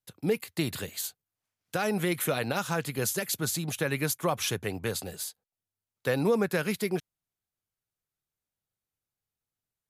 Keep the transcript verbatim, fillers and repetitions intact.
Mick Dietrichs. Dein Weg für ein nachhaltiges sechs- bis siebenstelliges Dropshipping-Business. Denn nur mit der richtigen